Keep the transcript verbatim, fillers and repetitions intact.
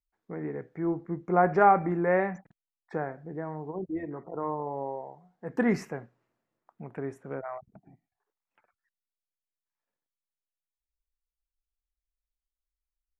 come dire, più, più plagiabile, cioè, vediamo come dirlo, però è triste, è triste veramente.